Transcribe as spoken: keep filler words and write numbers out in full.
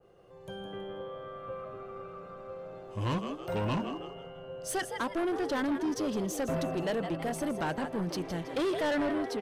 sir आपण तो जानती जे हिंसा गोटे पिलार विकास रे बाधा पहुंची था एही कारणरू